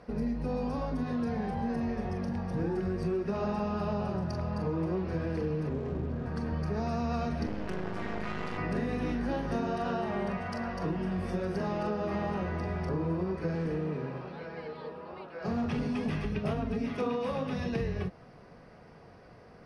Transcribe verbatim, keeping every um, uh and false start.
तो मिले थे फिर जुदा हो गए, क्या मेरी खता तुम सजा हो गए, अभी अभी तो मिले।